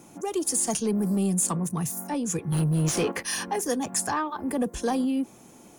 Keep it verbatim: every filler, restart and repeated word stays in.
ready to settle in with me and some of my favourite new music. Over the next hour, I'm going to play you